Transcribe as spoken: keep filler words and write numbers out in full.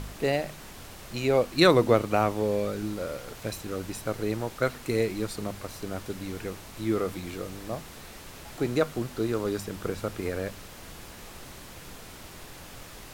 Beh, io, io lo guardavo il Festival di Sanremo perché io sono appassionato di Euro- Eurovision, no? Quindi appunto io voglio sempre sapere